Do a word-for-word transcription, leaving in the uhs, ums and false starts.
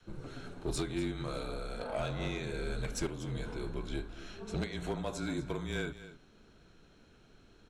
podstatě jim ani nechci rozumět, jo, protože jsem informace pro mě